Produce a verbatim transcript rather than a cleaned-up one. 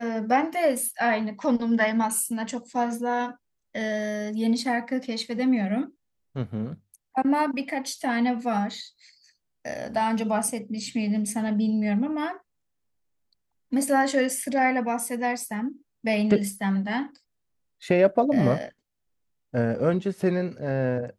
Ee, Ben de aynı konumdayım aslında. Çok fazla e, yeni şarkı keşfedemiyorum. Hı hı. Ama birkaç tane var. Ee, daha önce bahsetmiş miydim sana bilmiyorum ama mesela şöyle sırayla bahsedersem beğeni Şey, listemden. şey yapalım mı? e, Ee, önce senin e,